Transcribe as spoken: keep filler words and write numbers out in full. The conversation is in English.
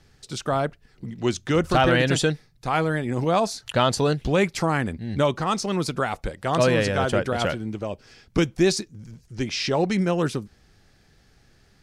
described was good for Tyler Anderson. Tyler, you know who else? Gonsolin. Blake Trinan. Mm. No, Gonsolin was a draft pick. Gonsolin oh, yeah, was a yeah, guy they right, drafted right. and developed. But this, the Shelby Millers of